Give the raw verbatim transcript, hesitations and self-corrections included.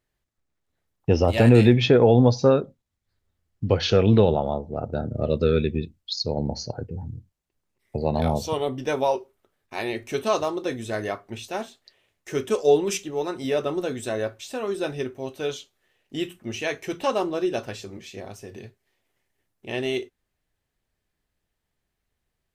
Ya zaten öyle Yani bir şey olmasa başarılı da olamazlar. Yani arada öyle birisi olmasaydı hani ya kazanamazlar. sonra bir de Val hani kötü adamı da güzel yapmışlar. Kötü olmuş gibi olan iyi adamı da güzel yapmışlar. O yüzden Harry Potter iyi tutmuş ya. Kötü adamlarıyla taşınmış ya seri. Yani